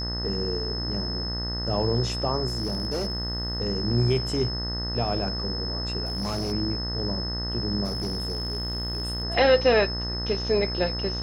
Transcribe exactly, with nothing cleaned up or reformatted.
e, yani davranıştan ziyade e, niyetiyle alakalı olan şeyler, manevi olan durumlar beni zorluyor. Evet evet, kesinlikle kesinlikle.